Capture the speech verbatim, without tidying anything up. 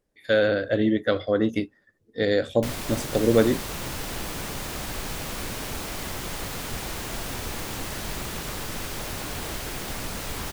آه، قريبك او حواليك آه، خاض نفس التجربه دي؟